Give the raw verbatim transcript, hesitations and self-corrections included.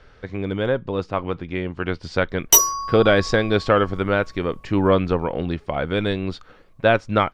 In a minute, but let's talk about the game for just a second. Kodai Senga started for the Mets, gave up two runs over only five innings. That's not